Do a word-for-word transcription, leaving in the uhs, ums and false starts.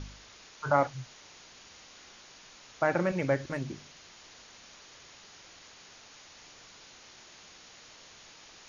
Dark Spiderman नहीं, Batman की।